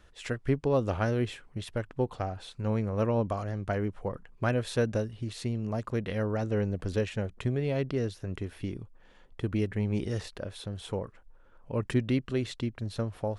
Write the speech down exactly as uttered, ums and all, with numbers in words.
Strict people of the highly respectable class, knowing a little about him by report, might have said that he seemed likely to err rather in the possession of too many ideas than too few, to be a dreamy ist of some sort, or too deeply steeped in some false